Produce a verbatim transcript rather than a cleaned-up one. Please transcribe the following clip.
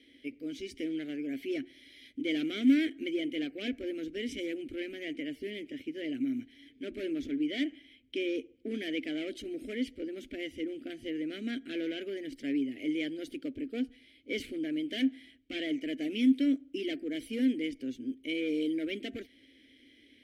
Consiste en una radiografía de la mama, mediante la cual podemos ver si hay algún problema de alteración en el tejido de la mama. No podemos olvidar que una de cada ocho mujeres podemos padecer un cáncer de mama a lo largo de nuestra vida. El diagnóstico precoz es fundamental para el tratamiento y la curación de estos. El noventa por ciento